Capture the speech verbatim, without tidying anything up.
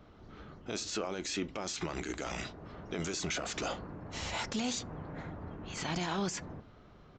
Ist zu Alexei Bassmann gegangen, dem Wissenschaftler. Wirklich? Wie sah der aus?